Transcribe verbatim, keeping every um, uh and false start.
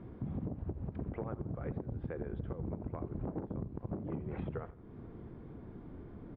plywood base, as I said, it was twelve mil plywood on, on the Unistra.